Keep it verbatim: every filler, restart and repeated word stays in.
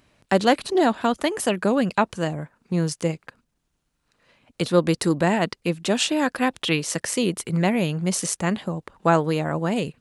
"I'd like to know how things are going up there," mused Dick. "It will be too bad if Josiah Crabtree succeeds in marrying Missus Stanhope while we are away,"